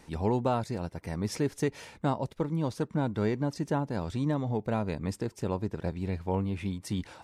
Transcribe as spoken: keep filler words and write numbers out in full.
I holubáři, ale také myslivci. No a od prvního srpna do třicátého prvního října mohou právě myslivci lovit v revírech volně žijící